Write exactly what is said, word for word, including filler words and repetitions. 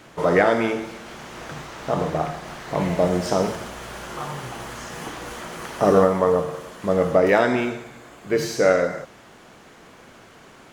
Bayani, tama ba? Pambansang araw ng mga mga bayani. This uh,